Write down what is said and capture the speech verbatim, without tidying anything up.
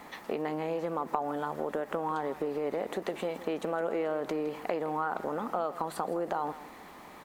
ဒီနိုင်ငံရေးထဲမှာပါဝင်လာဖို့အတွက်တွန်းအားတွေပေးခဲ့တယ်အထူးသဖြင့်ဒီကျမတို့ဒီအဲ့တုန်းကပေါ့နော်အခေါင်းဆောင်ဦးတောင်